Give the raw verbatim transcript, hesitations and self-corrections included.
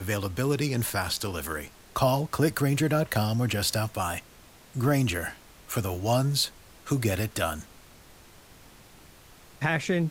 availability, and fast delivery. Call, click Grainger dot com, or just stop by. Grainger, for the ones who get it done. Passion,